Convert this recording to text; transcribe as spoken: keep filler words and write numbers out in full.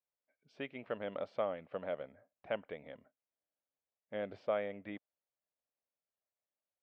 seeking from him a sign from heaven, tempting him, and sighing deeply.